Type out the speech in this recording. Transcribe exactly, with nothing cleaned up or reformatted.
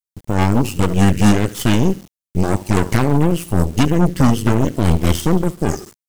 Forms W G X E, mark your calendars for Giving Tuesday on December fifth.